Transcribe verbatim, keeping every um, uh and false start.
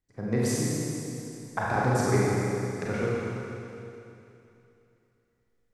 كان نفسي اتعلم سباحه. انت شاطر.